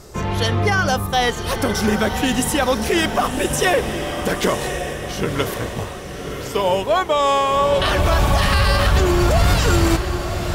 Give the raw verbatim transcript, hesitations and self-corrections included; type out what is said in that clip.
J'aime bien la fraise. Attends, je l'évacue d'ici avant de crier par pitié. D'accord, je ne le ferai pas. Sans remords.